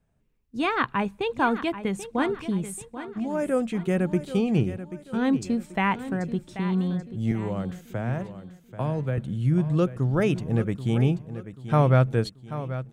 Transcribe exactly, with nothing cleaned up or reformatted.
Yeah, I think yeah, I'll get I this one piece. one piece. Why don't you get a bikini? I'm too fat for a bikini. You aren't fat? I'll bet you'd look great in a bikini. How about this? How about